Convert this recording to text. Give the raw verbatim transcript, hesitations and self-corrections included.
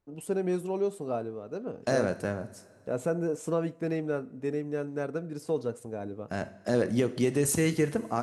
Bu sene mezun oluyorsun galiba, değil mi? Yani Evet, evet. ya sen de sınav ilk deneyimlen, deneyimleyenlerden birisi olacaksın galiba. E, evet, yok, Y D S'ye girdim.